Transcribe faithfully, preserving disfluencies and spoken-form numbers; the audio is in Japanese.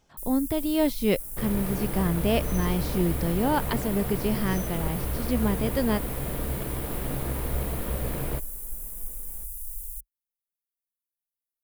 オンタリオ州カナダ時間で毎週土曜朝ろくじはんからしちじまでとなって